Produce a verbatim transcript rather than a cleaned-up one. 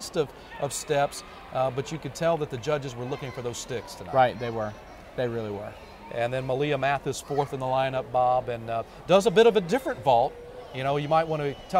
Of, of steps, uh, but you could tell that the judges were looking for those sticks tonight. Right, they were. They really were. And then Malia Mathis fourth in the lineup, Bob, and uh, does a bit of a different vault. You know, you might want to tell